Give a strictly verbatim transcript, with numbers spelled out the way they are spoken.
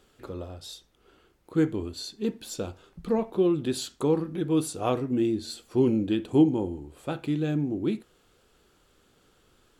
Nicolas, quibus ipsa procul discordibus armis fundit humo facilem vic